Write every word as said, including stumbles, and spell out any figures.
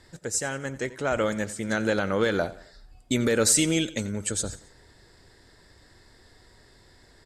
especialmente claro en el final de la novela, inverosímil en muchos aspectos.